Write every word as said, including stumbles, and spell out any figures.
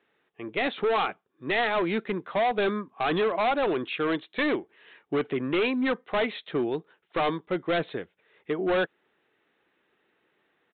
And guess what? Now you can call them on your auto insurance too with the Name Your Price tool from Progressive. It works